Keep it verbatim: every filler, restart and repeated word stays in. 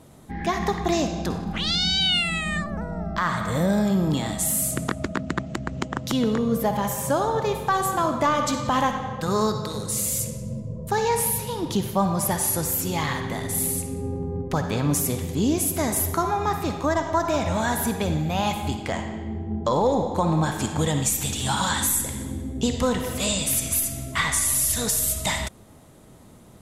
Gato preto. Aranhas. Que usa vassoura e faz maldade para todos. Foi assim que fomos associadas. Podemos ser vistas como uma figura poderosa e benéfica, ou como uma figura misteriosa e, por vezes, assustadora.